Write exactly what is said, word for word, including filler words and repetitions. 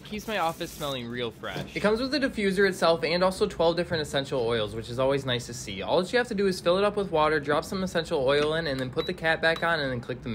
Keeps my office smelling real fresh. It comes with the diffuser itself and also twelve different essential oils, which is always nice to see. All that you have to do is fill it up with water, drop some essential oil in, and then put the cap back on and then click the